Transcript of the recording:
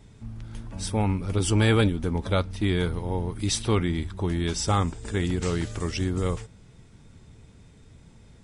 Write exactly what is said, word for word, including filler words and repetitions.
svom razumevanju demokratije, o istoriji koju je sam kreirao i proživeo.